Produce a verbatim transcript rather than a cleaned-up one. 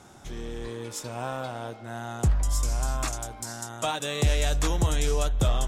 Ты с одна, с одна. Падая, я думаю о том,